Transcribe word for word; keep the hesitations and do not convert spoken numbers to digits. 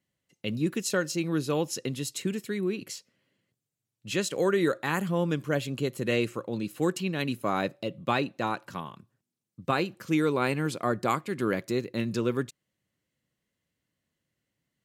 and you could start seeing results in just two to three weeks. Just order your at-home impression kit today for only fourteen ninety-five dollars at Byte dot com. Byte clear liners are doctor-directed and delivered to